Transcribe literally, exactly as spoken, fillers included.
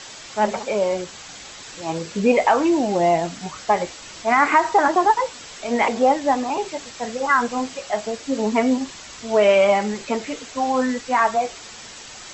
فرق آه، يعني كبير قوي ومختلف. يعني انا حاسه مثلا ان اجيال زمان كانت التربيه عندهم شيء اساسي مهم، وكان في اصول، في عادات